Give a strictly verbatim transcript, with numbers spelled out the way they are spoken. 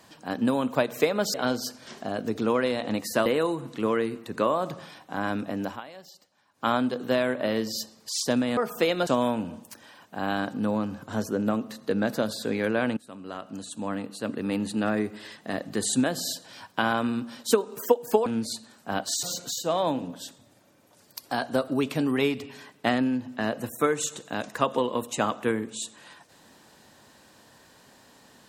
Uh, known quite famous as uh, the Gloria in Excelsis Deo, glory to God um, in the highest. And there is Simeon, our famous song uh, known as the Nunc Dimittis. So you're learning some Latin this morning. It simply means now uh, dismiss. Um, so four, four uh, songs uh, that we can read in uh, the first uh, couple of chapters.